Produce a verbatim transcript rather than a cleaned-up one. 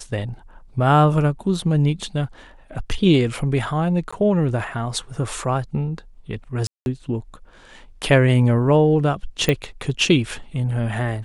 Then Mavra Kuzminichna appeared from behind the corner of the house with a frightened yet resolute look, carrying a rolled-up check kerchief in her hand.